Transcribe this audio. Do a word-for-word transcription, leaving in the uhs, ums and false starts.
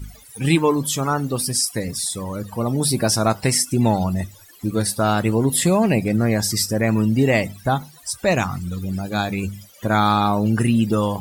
rivoluzionando se stesso. Ecco, la musica sarà testimone di questa rivoluzione che noi assisteremo in diretta, sperando che magari tra un grido